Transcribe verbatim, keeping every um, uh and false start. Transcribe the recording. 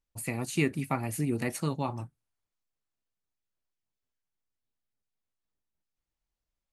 想要去的地方，还是有在策划吗？